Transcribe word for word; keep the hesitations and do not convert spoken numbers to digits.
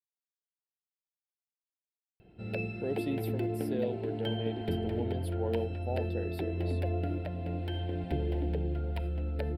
Proceeds from its sale were donated to the Women's Royal Voluntary Service.